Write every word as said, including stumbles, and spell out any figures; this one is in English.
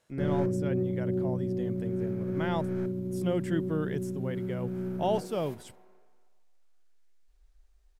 and then all of a sudden you got to call these damn things in with a mouth. Snow Trooper, it's the way to go. Also,